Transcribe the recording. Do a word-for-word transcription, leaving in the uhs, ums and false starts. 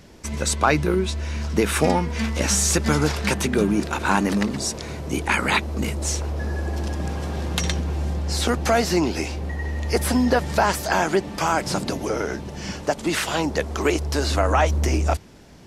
The spiders, they form a separate category of animals, the arachnids. Surprisingly, it's in the vast arid parts of the world that we find the greatest variety of